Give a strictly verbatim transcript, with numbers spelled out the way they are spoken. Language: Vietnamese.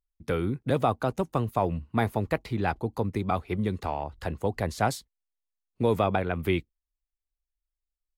tử để vào cao tốc văn phòng mang phong cách Hy Lạp của công ty bảo hiểm nhân thọ thành phố Kansas. Ngồi vào bàn làm việc.